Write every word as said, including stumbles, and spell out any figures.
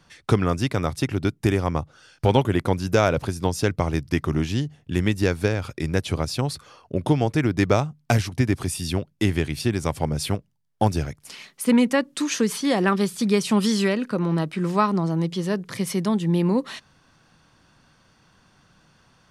comme l'indique un article de Télérama. Pendant que les candidats à la présidentielle parlaient d'écologie, les médias verts et Natura Science ont commenté le débat, ajouté des précisions et vérifié les informations en direct. Ces méthodes touchent aussi à l'investigation visuelle, comme on a pu le voir dans un épisode précédent du Mémo.